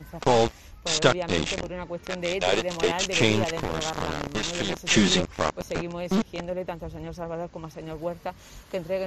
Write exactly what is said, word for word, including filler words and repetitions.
called stuck nation. The United States changed course on our history of choosing from.